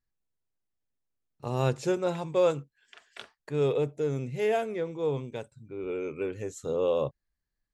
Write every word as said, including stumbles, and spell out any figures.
아, 저는 한번 그 어떤 해양 연구원 같은 거를 해서